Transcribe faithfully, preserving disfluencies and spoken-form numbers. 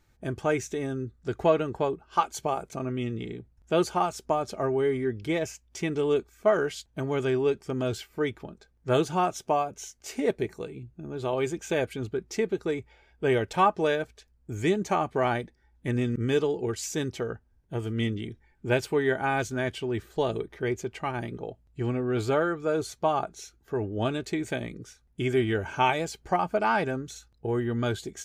and placed in the quote-unquote hotspots on a menu. Those hotspots are where your guests tend to look first and where they look the most frequent. Those hotspots typically, and there's always exceptions, but typically they are top left, then top right, and then middle or center of the menu. That's where your eyes naturally flow. It creates a triangle. You want to reserve those spots for one of two things, either your highest profit items or your most expensive